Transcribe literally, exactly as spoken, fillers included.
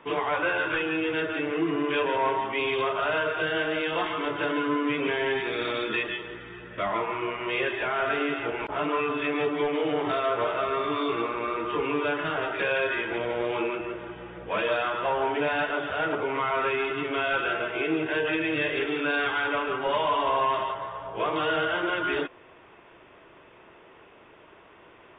على بينة من ربي وآتاني رحمة من عنده فعميت عليكم أنلزمكموها وأنتم لها كارهون ويا قوم لا أسألكم عليه مالا إن أجري إلا على الله وما أنا